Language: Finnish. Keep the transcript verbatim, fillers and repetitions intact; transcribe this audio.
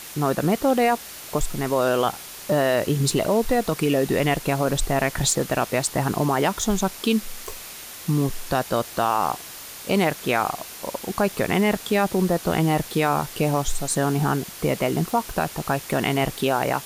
noita metodeja, koska ne voi olla ö, ihmisille outoja. Toki löytyy energiahoidosta ja regressioterapiasta ihan oma jaksonsakin, mutta tota, energia, kaikki on energiaa, tunteet on energiaa kehossa. Se on ihan tieteellinen fakta, että kaikki on energiaa ja